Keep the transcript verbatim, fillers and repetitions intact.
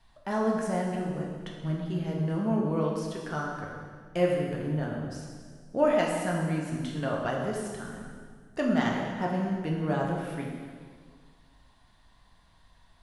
Alexander wept when he had no more worlds to conquer. Everybody knows, or has some reason to know by this time, the matter having been rather free.